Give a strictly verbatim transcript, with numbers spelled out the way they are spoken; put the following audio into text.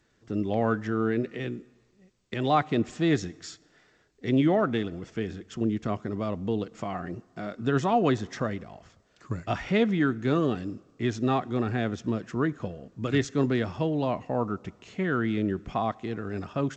and larger, and, and, and like in physics, and you are dealing with physics when you're talking about a bullet firing, uh, there's always a trade-off. Correct. A heavier gun is not going to have as much recoil, but it's going to be a whole lot harder to carry in your pocket or in a holster.